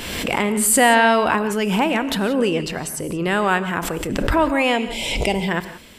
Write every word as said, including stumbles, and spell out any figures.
And so I was like, hey, I'm totally interested. You know, I'm halfway through the program, gonna have